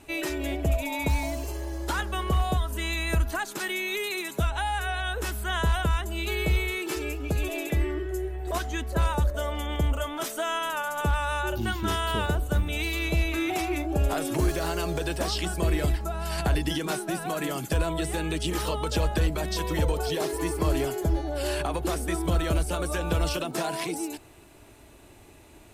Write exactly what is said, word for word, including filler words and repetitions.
قلبم رو زیر چشم ریقه سنگین تو جو تختم رم سردم از زمین. از بوی دهنم بده تشخیص ماریان، علی دیگه مست نیست ماریان. دلم یه زندگی میخواد با جاده این بچه توی بطری هست نیست ماریان. هوا پس نیست ماریان، از همه زندانا شدم ترخیص.